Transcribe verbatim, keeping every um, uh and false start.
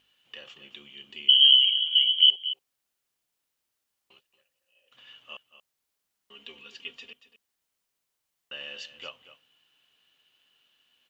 definitely do your deed. Uh, uh, do. Let's get to the last go.